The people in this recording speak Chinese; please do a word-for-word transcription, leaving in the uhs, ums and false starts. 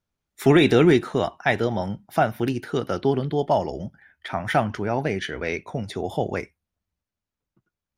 福瑞德瑞克、艾德蒙、范弗利特的多伦多暴龙，场上主要位置为控球后卫。